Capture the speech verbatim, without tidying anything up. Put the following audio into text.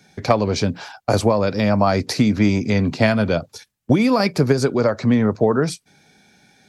television as well at A M I T V in Canada. We like to visit with our community reporters